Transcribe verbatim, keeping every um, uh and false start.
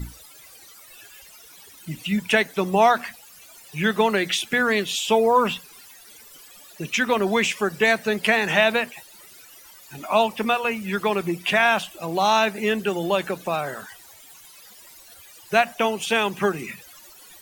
If you take the mark, you're going to experience sores that you're going to wish for death and can't have it. And ultimately, you're going to be cast alive into the lake of fire. That don't sound pretty.